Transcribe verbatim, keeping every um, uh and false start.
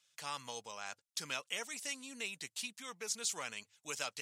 Com mobile app to mail everything you need to keep your business running with up to